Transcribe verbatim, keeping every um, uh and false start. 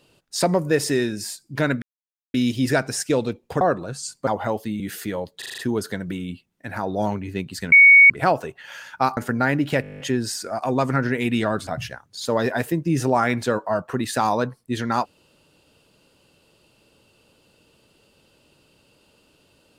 some of this is going to be, he's got the skill to put regardless, but how healthy you feel Tua is going to be and how long do you think he's going to be healthy? Uh, for ninety catches, uh, eleven eighty yards, touchdowns. So I, I think these lines are, are pretty solid. These are not